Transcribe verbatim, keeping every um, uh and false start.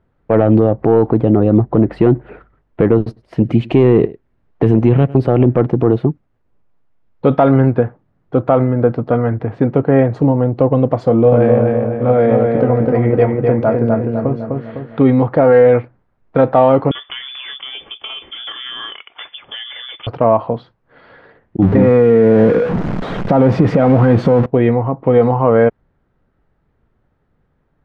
parando de a poco, ya no había más conexión, pero ¿sentís que te sentís responsable en parte por eso? Totalmente, totalmente, totalmente. Siento que en su momento cuando pasó lo de, lo de que te comenté que queríamos intentar tener hijos, tuvimos que haber tratado de con los trabajos. Ujú. Eh, Tal vez si hiciéramos eso, pudimos, podíamos haber